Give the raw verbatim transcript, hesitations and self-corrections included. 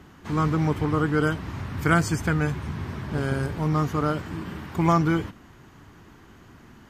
Kullandığım motorlara göre fren sistemi, ondan sonra kullandığı